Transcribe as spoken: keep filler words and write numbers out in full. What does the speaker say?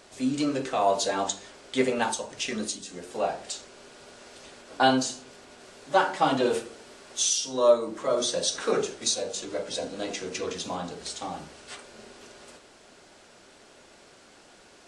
feeding the cards out, giving that opportunity to reflect. And that kind of slow process could be said to represent the nature of George's mind at this time.